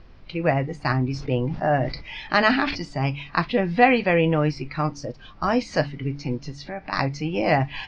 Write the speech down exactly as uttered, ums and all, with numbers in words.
where the sound is being heard. And I have to say, after a very very noisy concert, I suffered with tinnitus for about a year.